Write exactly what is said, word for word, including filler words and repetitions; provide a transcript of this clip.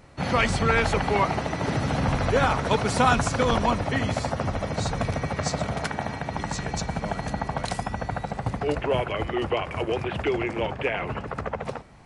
Thanks for air support. Yeah, hope Hassan's still in one piece. So, this is easier to find anyway. All Bravo, move up. I want this building locked down.